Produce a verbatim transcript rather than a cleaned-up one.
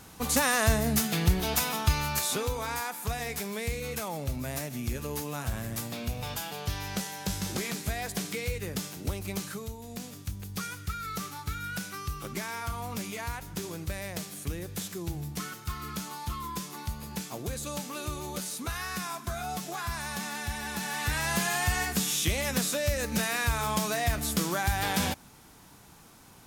Time. So I flag and made on that yellow line. We investigated, winking cool. A guy on a yacht doing backflip school. A whistle blew, a smile broke wide. Shannon said, now that's the ride.